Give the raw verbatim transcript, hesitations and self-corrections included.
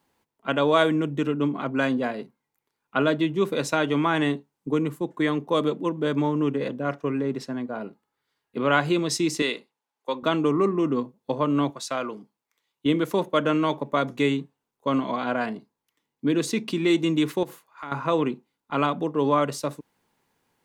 aɗa wawi noddire ɗum Ablaye Ndiaye. Alaji Diouf e Sadio Mané goni fukkuyankoɓe ɓurɓe mawnude e dartol leydi Sénégal. Ibrahima Cissé ko ganɗo lolluɗo o honno ko Saloum. Yimɓe fof badanno ko Pape Gueye kono o arani. Miɗo sikki leydi ndi fof ha hawri ala ɓurɗo wawde safu